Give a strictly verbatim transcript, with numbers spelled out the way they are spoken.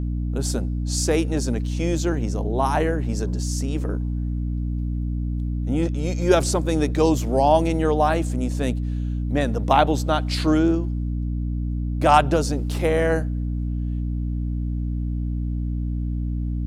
Listen, Satan is an accuser. He's a liar. He's a deceiver. And you, you, you have something that goes wrong in your life and you think, man, the Bible's not true. God doesn't care.